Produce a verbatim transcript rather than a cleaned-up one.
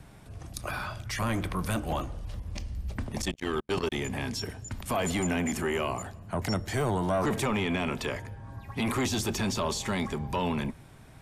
Trying to prevent one. It's a durability enhancer. five U ninety-three R. How can a pill allow... Kryptonian nanotech. Increases the tensile strength of bone and...